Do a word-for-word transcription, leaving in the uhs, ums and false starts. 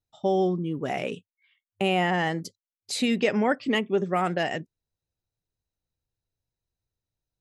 whole new way. And to get more connected with Rhonda and